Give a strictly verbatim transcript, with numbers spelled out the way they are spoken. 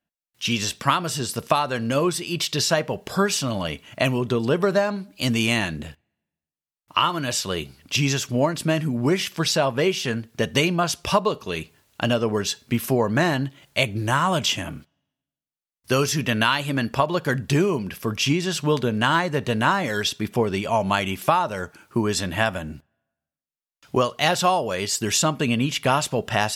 Jesus promises the Father knows each disciple personally and will deliver them in the end. Ominously, Jesus warns men who wish for salvation that they must publicly, in other words, before men, acknowledge him. Those who deny him in public are doomed, for Jesus will deny the deniers before the Almighty Father who is in heaven. Well, as always, there's something in each gospel passage